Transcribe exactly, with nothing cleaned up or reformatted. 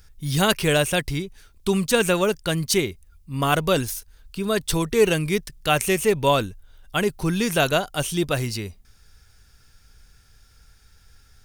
ह्या खेळासाठी तुमच्याजवळ कंचे, मार्बल्स किंवा छोटे रंगीत काचेचे बॉल आणि खुल्ली जागा असली पाहिजे.